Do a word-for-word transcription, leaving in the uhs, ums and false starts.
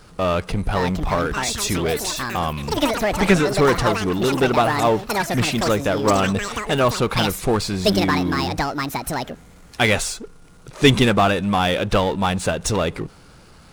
uh, compelling part to it, um, because it sort of tells you a little bit about how machines like that run, and also kind of forces you, thinking about it in my adult mindset to like, I guess, thinking about it in my adult mindset to like